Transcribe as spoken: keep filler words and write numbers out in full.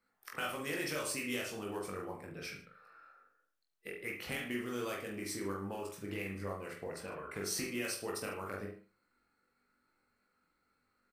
Now, from the N H L, C B S only works under one condition. It, it can't be really like N B C where most of the games are on their sports network, because C B S Sports Network, I think,